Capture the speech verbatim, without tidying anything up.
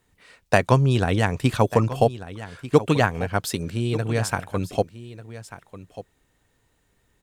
แต่ก็มีหลายอย่างที่เขาค้นพบยกตัวอย่างนะครับสิ่งที่นักวิทยาศาสตร์ค้นพบ